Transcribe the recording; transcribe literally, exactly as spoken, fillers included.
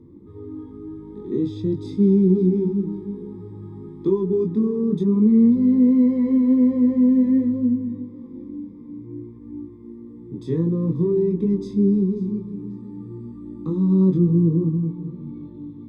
এসেছি তবু দুজনে যেন হয়ে গেছি আরো